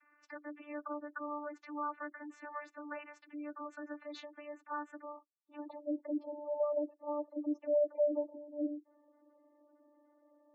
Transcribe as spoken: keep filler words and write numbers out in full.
Discover Vehicle. The goal is to offer consumers the latest vehicles as efficiently as possible. You can continue on its path to destroy